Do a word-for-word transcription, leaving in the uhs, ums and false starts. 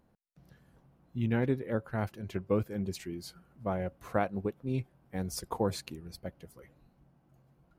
United Aircraft entered both industries via Pratt and Whitney and Sikorsky respectively.